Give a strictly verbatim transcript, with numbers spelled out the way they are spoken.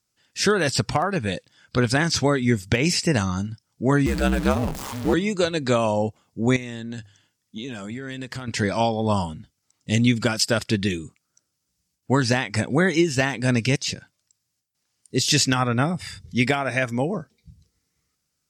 Sure, that's a part of it. But if that's where you've based it on, where are you going to go? Where are you going to go when, you know, you're in the country all alone and you've got stuff to do? Where's that? Where is that going to get you? It's just not enough. You got to have more.